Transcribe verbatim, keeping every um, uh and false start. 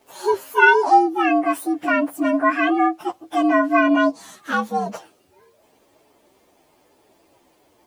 Hithau ei ddangos i blant mewn gwahanol ganolfannau hefyd.